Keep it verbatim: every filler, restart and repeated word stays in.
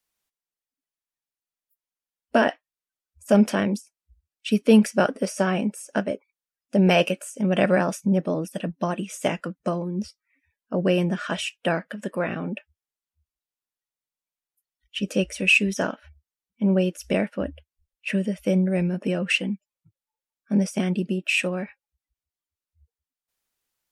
But sometimes she thinks about the science of it, the maggots and whatever else nibbles at a body sack of bones away in the hushed dark of the ground. She takes her shoes off and wades barefoot through the thin rim of the ocean on the sandy beach shore.